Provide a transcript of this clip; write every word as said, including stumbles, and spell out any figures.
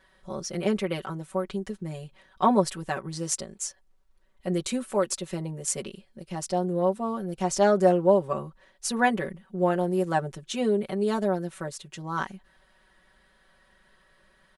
and entered it on the fourteenth of May, almost without resistance. And the two forts defending the city, the Castel Nuovo and the Castel del Uovo, surrendered, one on the eleventh of June and the other on the first of July.